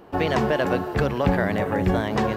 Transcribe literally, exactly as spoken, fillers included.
Been a bit of a good looker and everything.